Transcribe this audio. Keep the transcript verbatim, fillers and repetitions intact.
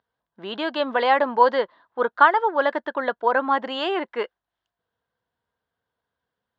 Video game விளையாடும்போது ஒரு கனவு உலகத்துக்குள்ள போற மாதிரியே இருக்கு.